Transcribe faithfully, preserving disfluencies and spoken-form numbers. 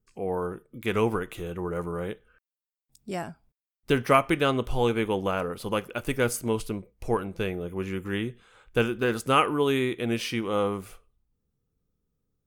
or get over it, kid, or whatever, right? Yeah. They're dropping down the polyvagal ladder. So, like, I think that's the most important thing. Like, would you agree? That, it, that it's not really an issue of